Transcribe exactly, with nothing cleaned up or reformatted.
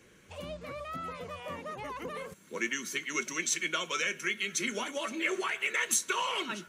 What did you think you was doing sitting down by there drinking tea? Why wasn't you whitening them stones?